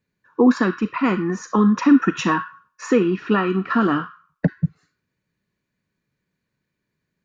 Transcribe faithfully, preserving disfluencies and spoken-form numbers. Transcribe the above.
Also depends on temperature. See flame color.